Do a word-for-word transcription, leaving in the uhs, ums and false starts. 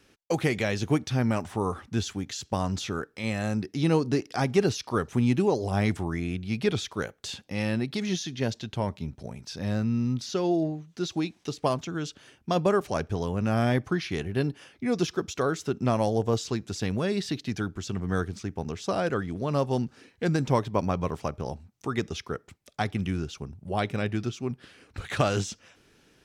Okay, guys, a quick timeout for this week's sponsor. And, you know, the, I get a script. When you do a live read, you get a script, and it gives you suggested talking points. And so this week, the sponsor is my butterfly pillow, and I appreciate it. And, you know, the script starts that not all of us sleep the same way. sixty-three percent of Americans sleep on their side. Are you one of them? And then talks about my butterfly pillow. Forget the script. I can do this one. Why can I do this one? Because